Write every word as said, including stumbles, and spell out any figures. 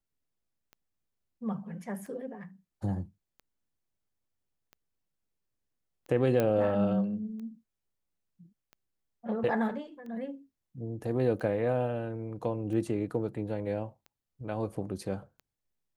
Mở quán trà sữa ấy bạn. À, thế bây giờ Bạn ờ, thế, bạn nói đi, bạn nói đi. thế bây giờ cái ờ, còn duy trì cái công việc kinh doanh đấy không? Đã hồi phục được chưa?